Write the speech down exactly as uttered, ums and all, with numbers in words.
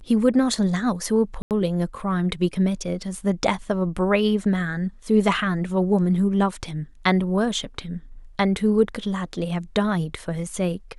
He would not allow so appalling a crime to be committed as the death of a brave man through the hand of a woman who loved him and worshipped him, and who would gladly have died for his sake.